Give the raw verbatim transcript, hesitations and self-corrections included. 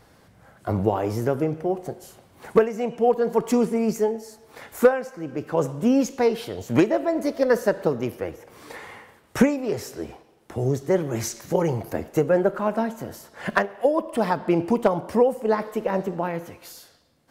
And why is it of importance? Well, it's important for two reasons. Firstly, because these patients with a ventricular septal defect previously posed a risk for infective endocarditis and ought to have been put on prophylactic antibiotics.